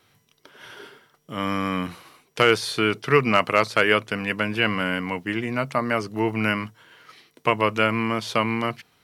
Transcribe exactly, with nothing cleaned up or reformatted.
To jest trudna praca i o tym nie będziemy mówili, natomiast głównym powodem są